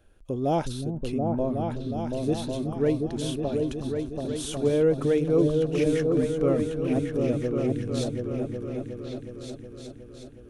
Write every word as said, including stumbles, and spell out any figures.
Alas, said King Mark, this is great despite, and swear a great oath which shall be burnt at the other end.